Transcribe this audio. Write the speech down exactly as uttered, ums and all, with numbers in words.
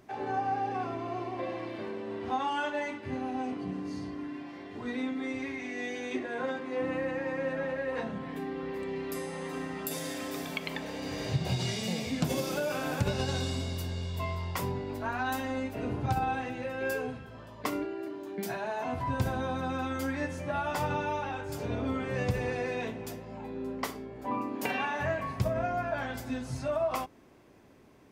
Heartache, I guess we meet again. We were like a fire after it starts to rain. At first it's so